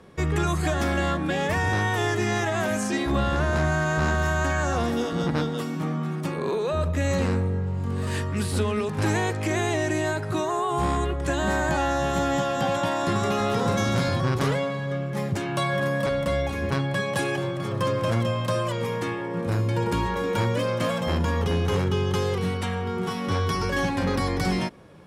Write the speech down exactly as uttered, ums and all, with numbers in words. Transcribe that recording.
Ojalá me dieras igual. Ok, solo te quería contar.